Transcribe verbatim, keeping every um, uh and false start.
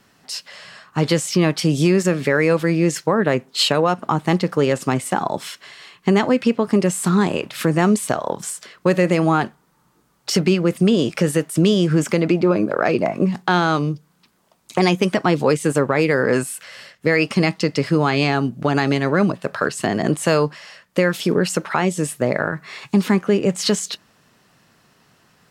I just, you know, to use a very overused word, I show up authentically as myself. And that way people can decide for themselves whether they want to be with me, because it's me who's going to be doing the writing. Um, and I think that my voice as a writer is very connected to who I am when I'm in a room with the person. And so there are fewer surprises there. And frankly, it's just